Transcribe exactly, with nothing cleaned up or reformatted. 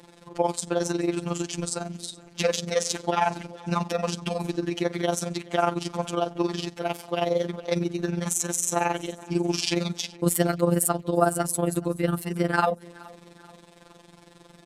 pontos brasileiros nos últimos anos. Diante deste quadro, não temos dúvida de que a criação de cargos de controladores de tráfego aéreo é medida necessária e urgente. O senador ressaltou as ações do governo federal